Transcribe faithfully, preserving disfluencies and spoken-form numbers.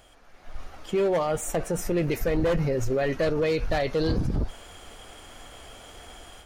Cuevas successfully defended his welterweight title.